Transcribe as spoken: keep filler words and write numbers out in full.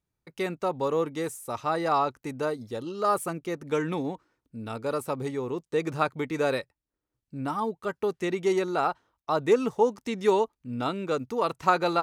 ನಗರಸಭೆಂತ ಬರೋರ್ಗೆ ಸಹಾಯ ಆಗ್ತಿದ್ದ ಎಲ್ಲಾ ಸಂಕೇತ್ಗಳ್ನೂ ನಗರಸಭೆಯೋರು ತೆಗ್ದ್ಹಾಕ್ಬಿಟಿದಾರೆ. ನಾವ್ ಕಟ್ಟೋ ತೆರಿಗೆಯೆಲ್ಲ ಅದೆಲ್ಲ್ ಹೋಗ್ತಿದ್ಯೋ ನಂಗಂತೂ ಅರ್ಥಾಗಲ್ಲ.